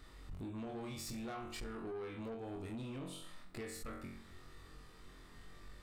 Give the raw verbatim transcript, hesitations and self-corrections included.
el modo Easy Launcher o el modo de niños, que es prácticamente